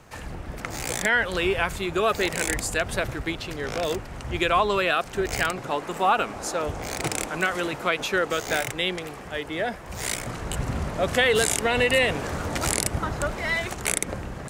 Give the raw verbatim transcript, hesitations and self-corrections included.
Apparently, after you go up eight hundred steps after beaching your boat, you get all the way up to a town called The Bottom. So I'm not really quite sure about that naming idea. Okay, let's run it in. Okay.